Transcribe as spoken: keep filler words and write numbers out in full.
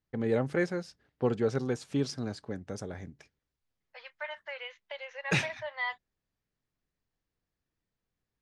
que me dieran fresas por yo hacerles fears en las cuentas a la gente. Oye, pero tú eres, tú eres una persona